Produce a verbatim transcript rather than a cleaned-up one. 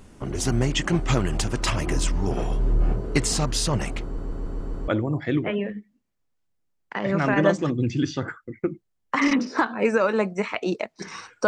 Sound is a major component of a tiger's roar. It's subsonic. الوانه حلوه. ايوه ايوه احنا عندنا فعلا. اصلا بنطيل الشجر. عايزه اقول لك دي حقيقه.